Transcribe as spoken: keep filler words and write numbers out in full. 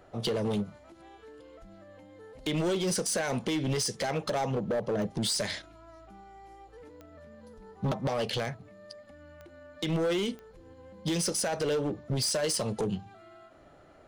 chỉ là mình thì mỗi dân sắc xa pi vì sự cám crom một bò lại tù xả mặt bòi khá thì mỗi dân sắc xa từ lâu vì sai sòng cùng